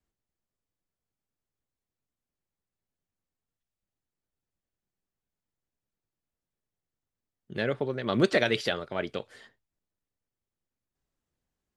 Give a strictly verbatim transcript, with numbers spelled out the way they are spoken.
なるほどね。まあ、無茶ができちゃうのか、割と。